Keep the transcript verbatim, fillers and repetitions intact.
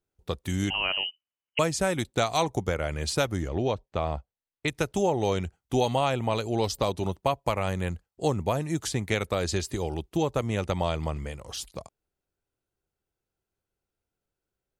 tyyli, vai säilyttää alkuperäinen sävy ja luottaa, että tuolloin tuo maailmalle ulostautunut Papparainen on vain yksinkertaisesti ollut tuota mieltä maailman menosta.